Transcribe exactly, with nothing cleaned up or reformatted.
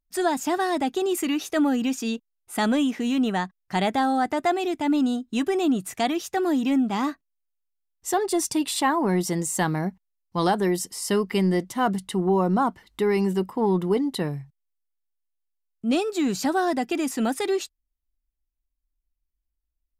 夏はシャワーだけにする人もいるし、寒い冬には体を温めるために湯船に浸かる人もいるんだ。Some just take showers in summer, while others soak in the tub to warm up during the cold winter. 年中シャワーだけで済ませる人